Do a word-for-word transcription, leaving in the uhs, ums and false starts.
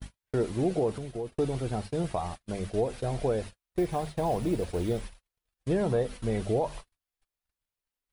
是如果中国推动这项新法，美国将会非常强有力的回应。您认为美国